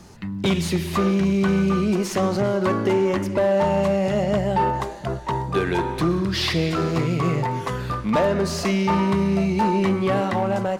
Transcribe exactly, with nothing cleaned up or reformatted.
Il suffit sans un doigté expert de le toucher, même s'il n'y a en la matière